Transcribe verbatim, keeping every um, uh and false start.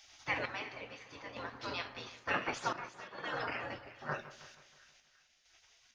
Internamente rivestita di mattoni a vista e sopra si chiudeva una grande cupola.